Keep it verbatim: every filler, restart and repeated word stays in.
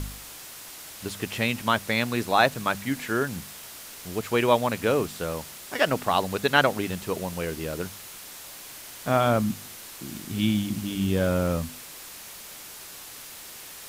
this could change my family's life and my future, and which way do I want to go? So I got no problem with it, and I don't read into it one way or the other. Um, he, he, uh,